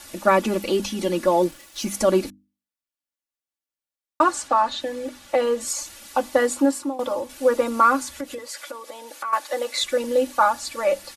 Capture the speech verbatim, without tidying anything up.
A graduate of A T Donegal, she studied fast fashion is a business model where they mass produce clothing at an extremely fast rate.